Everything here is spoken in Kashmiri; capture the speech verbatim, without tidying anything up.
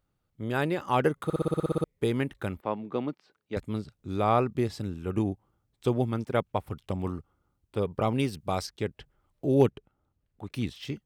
میانہِ آرڈرُٕ خٲطرٕ چھِ پیمیٚنٹ کنفٔرم گٔمٕژ یتھ مَنٛز لال بیسَن لٔڈّوٗ، ژٔووُہ منٛترٛا پَفڈ توٚمُل تہٕ برٛاونیٖز باسکٮ۪ٹ اوٹ کُکیٖز چِھ؟